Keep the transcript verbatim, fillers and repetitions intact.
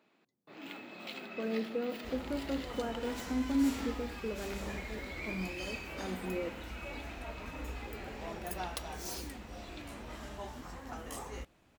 Por ello, estos dos cuadros son conocidos globalmente como los albieros.